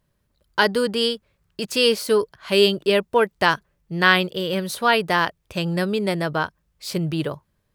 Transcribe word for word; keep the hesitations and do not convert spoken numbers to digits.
ꯑꯗꯨꯗꯤ ꯏꯆꯦꯁꯨ ꯍꯌꯦꯡ ꯑꯦꯔꯄꯣꯔꯠꯇ ꯅꯥꯏꯟ ꯑꯦ ꯑꯦꯝ ꯁ꯭ꯋꯥꯏꯗ ꯊꯦꯡꯅꯃꯤꯟꯅꯅꯕ ꯁꯤꯟꯕꯤꯔꯣ꯫